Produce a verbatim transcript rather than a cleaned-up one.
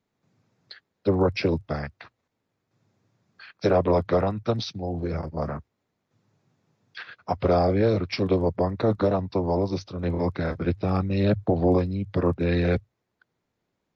The Rothschild Bank, která byla garantem smlouvy Havana. A právě Rothschildova banka garantovala ze strany Velké Británie povolení prodeje